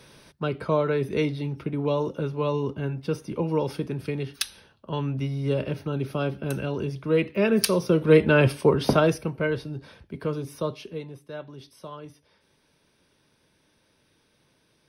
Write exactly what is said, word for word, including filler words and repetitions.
Micarta is aging pretty well as well, and just the overall fit and finish on the uh, F ninety-five N L is great. And it's also a great knife for size comparison because it's such an established size.